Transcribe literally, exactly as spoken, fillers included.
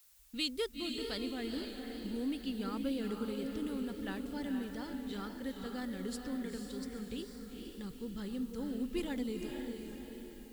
విద్యుత్ బోర్డు పనివాళ్ళు భూమికి యాభై అడుగుల ఎత్తున ఉన్న ప్లాట్ఫారం మీద జాగ్రత్తగా నడుస్తూండడం చూస్తుంటే నాకు భయంతో ఊపిరాడలేదు.